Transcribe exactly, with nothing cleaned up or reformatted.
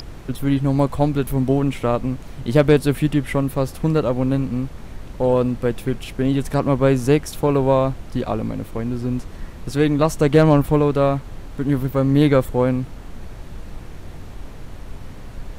Jetzt will ich nochmal komplett vom Boden starten. Ich habe jetzt auf YouTube schon fast hundert Abonnenten. Und bei Twitch bin ich jetzt gerade mal bei sechs Follower, die alle meine Freunde sind. Deswegen lasst da gerne mal ein Follow da. Würde mich auf jeden Fall mega freuen.